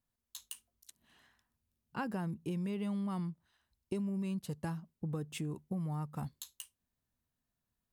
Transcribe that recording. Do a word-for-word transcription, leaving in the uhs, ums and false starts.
Aga m emere nwa m emume ncheta ụbọchị ụmụaka.